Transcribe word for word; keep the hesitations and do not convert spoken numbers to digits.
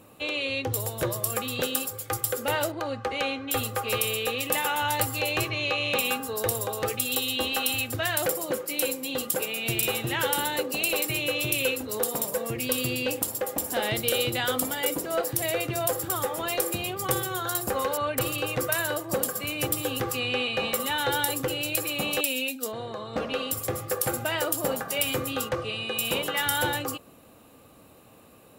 गोड़ी बहुत निके लागे रे गोड़ी बहुत निके लागे रे गोड़ी। हरे राम तोहरो भवनवा गोड़ी बहुत निके लागे रे गोड़ी बहुत निके लागे।